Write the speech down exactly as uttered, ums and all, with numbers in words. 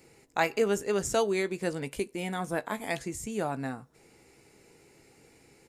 Like, it was it was so weird because when it kicked in, I was like, I can actually see y'all now.